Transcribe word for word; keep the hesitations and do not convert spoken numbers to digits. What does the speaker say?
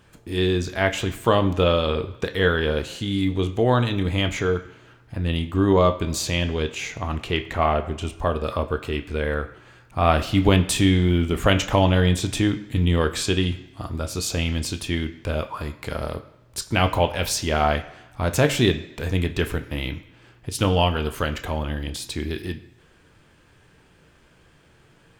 is actually from the the area. He was born in New Hampshire, and then he grew up in Sandwich on Cape Cod, which is part of the Upper Cape there. Uh, he went to the French Culinary Institute in New York City. Um, that's the same institute that like uh, it's now called F C I. Uh, it's actually, a, I think, a different name. It's no longer the French Culinary Institute. It, it